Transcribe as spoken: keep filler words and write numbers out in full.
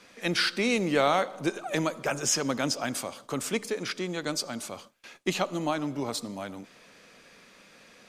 entstehen ja, das ist ja immer ganz einfach, Konflikte entstehen ja ganz einfach. Ich habe eine Meinung, du hast eine Meinung.